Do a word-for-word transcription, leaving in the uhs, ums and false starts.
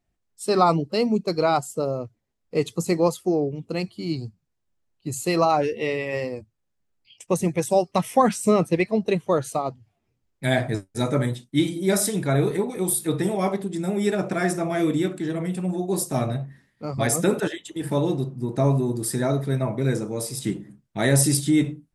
sei lá, não tem muita graça. É tipo, você gosta, falou, um trem que, que, sei lá, é. Tipo assim, o pessoal tá forçando, você vê que é um trem forçado. É, exatamente. E, e assim, cara, eu, eu, eu, eu tenho o hábito de não ir atrás da maioria, porque geralmente eu não vou gostar, né? Mas Aham. tanta gente me falou do, do tal do, do seriado que eu falei, não, beleza, vou assistir. Aí assisti